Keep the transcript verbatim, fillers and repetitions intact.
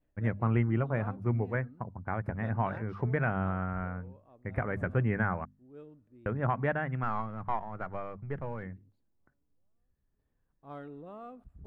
Và nhiều Quang Linh Vlog hay hàng Zoom một ấy, họ quảng cáo chẳng lẽ họ lại không biết là cái kẹo đấy sản xuất như thế nào à? Giống như họ biết đấy nhưng mà họ giả vờ không biết thôi.